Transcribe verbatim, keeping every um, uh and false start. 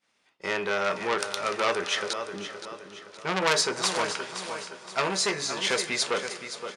and uh, more of the other chess. I don't know why I said this one. I want to say this is a chess piece, but